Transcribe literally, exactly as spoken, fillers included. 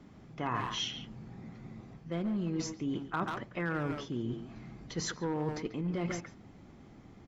dash. Then use the up arrow key to scroll to index